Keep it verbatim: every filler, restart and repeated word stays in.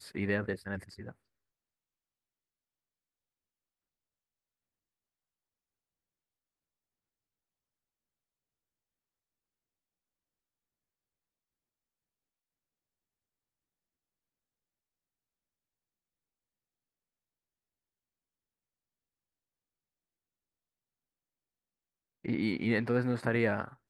ideas de esa necesidad. Y, y entonces no estaría,